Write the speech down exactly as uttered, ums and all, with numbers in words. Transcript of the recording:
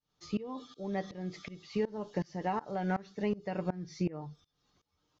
una transcripció del que serà la nostra intervenció.